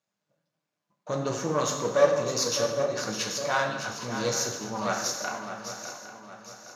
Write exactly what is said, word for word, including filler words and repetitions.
Quando furono scoperti dai sacerdoti francescani, alcuni di essi furono arrestati.